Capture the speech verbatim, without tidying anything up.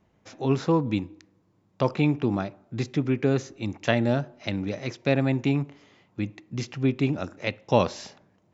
I've also been talking to my distributors in China and we're experimenting with distributing at cost.